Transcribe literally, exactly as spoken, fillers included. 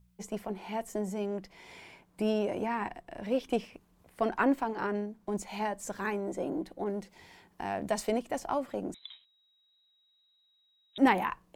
die von Herzen singt, die ja richtig von Anfang an uns Herz rein singt. Und äh, das finde ich das aufregend. Naja,